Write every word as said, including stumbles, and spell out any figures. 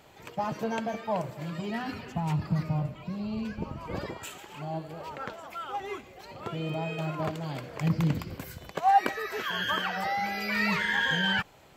Pass to number four. Medina. Pass to fourteen. Number number nine. Assist. Pass to number three.